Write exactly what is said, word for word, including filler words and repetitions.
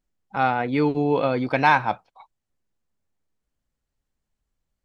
อ่าอยู่เอ่อยูกันดาครับ